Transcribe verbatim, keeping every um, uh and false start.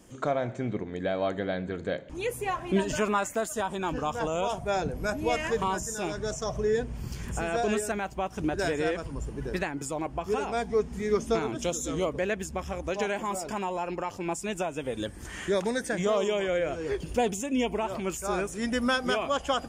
Karantin durumu ilə əlaqələndirdi. Niyə siyahı ilə? Jurnalistlər siyahı ilə buraxılır. Bəli, mətbuat xidməti ilə əlaqə saxlayın. Bunu sizə mətbuat xidməti verib. Bir dənə biz ona baxaq. Mən göstərim. Yox, belə biz baxaq da görək hansı kanalların buraxılmasına icazə verilib. Yox, bunu çəkin. Yox, yox, yox. Və bizə niyə buraxmırsınız? İndi mətbuat katib